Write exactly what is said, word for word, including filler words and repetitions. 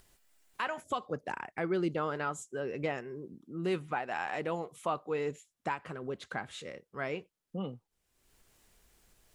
I don't fuck with that. I really don't. And I'll, again, live by that. I don't fuck with that kind of witchcraft shit, right? Hmm.